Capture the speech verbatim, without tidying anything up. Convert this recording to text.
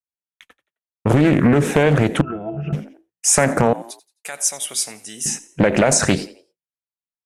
Rue Lefebvre et Toulorge, cinquante, quatre cent soixante-dix La Glacerie